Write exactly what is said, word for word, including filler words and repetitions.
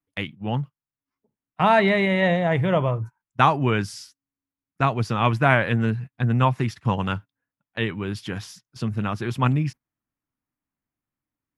eight one. Ah, yeah, yeah, yeah, yeah. I heard about it. That was that was I was there in the in the northeast corner. It was just something else. It was my niece.